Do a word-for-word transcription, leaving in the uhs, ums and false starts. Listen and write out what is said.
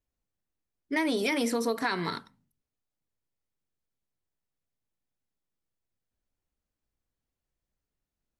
那你那你说说看嘛。